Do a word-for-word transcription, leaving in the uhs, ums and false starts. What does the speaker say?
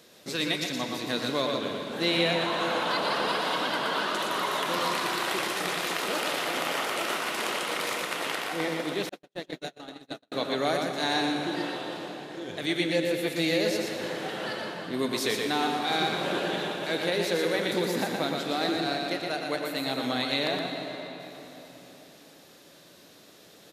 Sitting next to him obviously has as well. The... Uh... we just have to check if that line is up copyright. And have you been dead for fifty years? You will be soon. Now, uh, okay, so we're aiming towards that punchline. Uh, get that wet thing out of my ear.